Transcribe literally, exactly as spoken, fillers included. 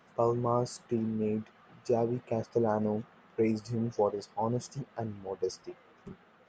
Palma's teammate Javi Castellano praised him for his honesty and modesty.